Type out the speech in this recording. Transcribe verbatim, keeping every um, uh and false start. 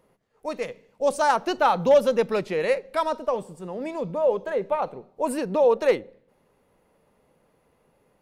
Uite, o să ai atâta doză de plăcere, cam atâta o să țină. Un minut, două, trei, patru, o zi, două, trei.